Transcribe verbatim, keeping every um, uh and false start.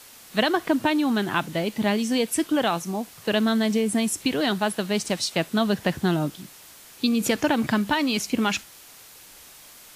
W ramach kampanii Women Update realizuję cykl rozmów, które mam nadzieję zainspirują Was do wejścia w świat nowych technologii. Inicjatorem kampanii jest firma